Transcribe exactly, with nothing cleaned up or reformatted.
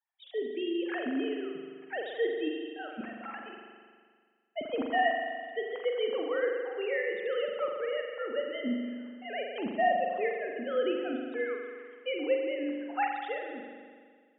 should be ideal for city of my body. I think that specifically the word queer is really appropriate for women, and I think that the queer sensibility comes through in women's questions.